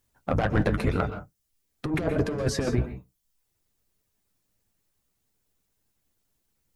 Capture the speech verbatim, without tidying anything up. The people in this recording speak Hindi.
बैडमिंटन खेलना। तुम क्या करते हो वैसे अभी?